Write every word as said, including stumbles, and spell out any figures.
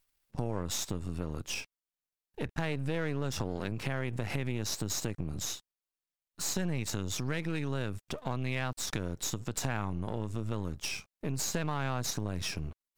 poorest of the village. It paid very little and carried the heaviest of stigmas. Sin-eaters regularly lived on the outskirts of the town or the village, in semi-isolation,